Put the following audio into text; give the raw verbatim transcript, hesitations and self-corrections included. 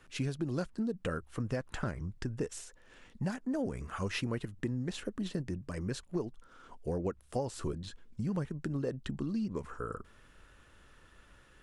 She has been left in the dark from that time to this, not knowing how she might have been misrepresented by Miss Gwilt, or what falsehoods you might have been led to believe of her.